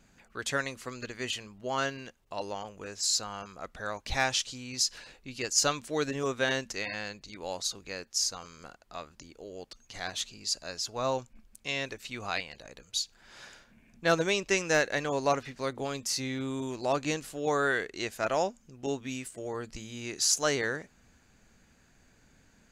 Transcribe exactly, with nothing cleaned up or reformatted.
Returning from the Division one, along with some apparel cache keys. You get some for the new event, and you also get some of the old cache keys as well, and a few high-end items. Now, the main thing that I know a lot of people are going to log in for, if at all, will be for the Slayer.